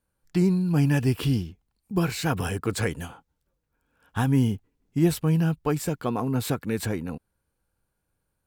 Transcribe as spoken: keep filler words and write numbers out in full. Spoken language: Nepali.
तिन महिनादेखि वर्षा भएको छैन। हामी यस महिना पैसा कमाउन सक्ने छैनौँ।